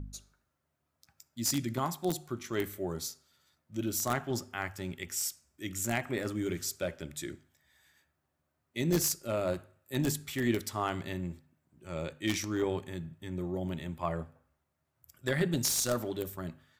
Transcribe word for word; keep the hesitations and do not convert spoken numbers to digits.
You see, the Gospels portray for us the disciples acting ex- exactly as we would expect them to. In this uh, in this period of time in uh, Israel, in, in the Roman Empire, there had been several different